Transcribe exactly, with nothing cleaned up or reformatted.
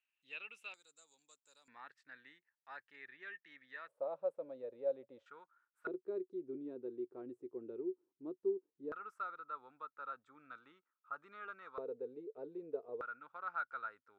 ಎರಡು ಸಾವಿರದ ಒಂಬತ್ತರ ಮಾರ್ಚ್ನಲ್ಲಿ ಆಕೆ ರಿಯಲ್ ಟಿವಿಯ ಸಾಹಸಮಯ ರಿಯಾಲಿಟಿ ಶೋ ಸರ್ಕಾರ್ ಕಿ ದುನಿಯಾದಲ್ಲಿ ಕಾಣಿಸಿಕೊಂಡರು ಮತ್ತು ಎರಡು ಸಾವಿರದ ಒಂಬತ್ತರ ಜೂನ್ನಲ್ಲಿ ಹದಿನೇಳನೇ ವಾರದಲ್ಲಿ ಅಲ್ಲಿಂದ ಅವರನ್ನು ಹೊರಹಾಕಲಾಯಿತು.